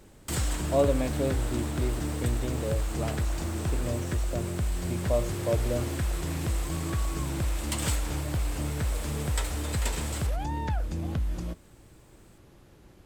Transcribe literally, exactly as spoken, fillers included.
All the materials we place in printing the plant's signal system will cause problems.